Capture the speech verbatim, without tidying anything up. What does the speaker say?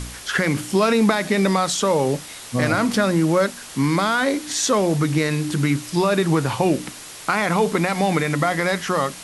came flooding back into my soul. Oh. And I'm telling you what, my soul began to be flooded with hope. I had hope in that moment in the back of that truck.